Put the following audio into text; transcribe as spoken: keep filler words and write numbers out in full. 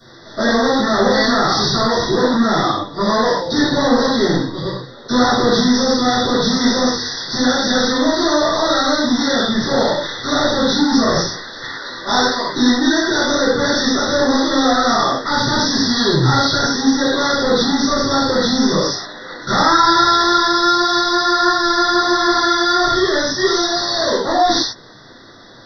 Ayo welcome, welcome, sister, welcome now. Mama, keep on walking. Clap for Jesus, clap for Jesus. See, as you are walking all around here before, clap for Jesus. And immediately after the prayer, she started walking all around. After she see you, after she said, clap for Jesus, clap for Jesus.